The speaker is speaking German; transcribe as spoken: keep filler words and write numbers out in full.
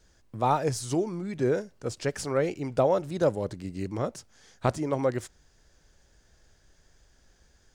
war es so müde, dass Jackson Ray ihm dauernd Widerworte gegeben hat, hatte ihn nochmal gefragt,